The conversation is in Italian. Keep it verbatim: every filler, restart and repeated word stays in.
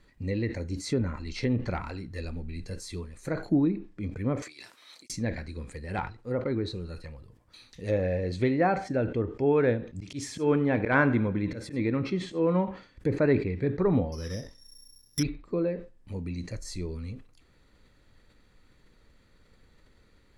nelle tradizionali centrali della mobilitazione, fra cui in prima fila i sindacati confederali. Ora poi questo lo trattiamo dopo. Eh, svegliarsi dal torpore di chi sogna grandi mobilitazioni che non ci sono, per fare che? Per promuovere piccole mobilitazioni